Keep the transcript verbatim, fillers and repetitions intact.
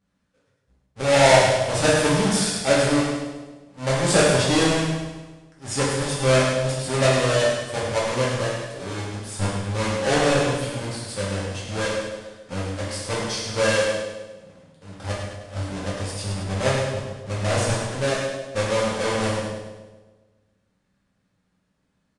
Boah, was heißt für gut? Also, man muss halt verstehen, ist jetzt nicht mehr, nicht so lange vom Programmieren weg, gibt es halt neun Euro Entwicklung, das ist ja ein Spiel, ein Ex-College-Spieler und hat, also hat das Team übernommen. Man weiß halt immer, bei neun Euro